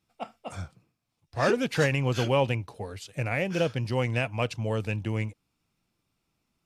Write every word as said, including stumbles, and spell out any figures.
Part of the training was a welding course, and I ended up enjoying that much more than doing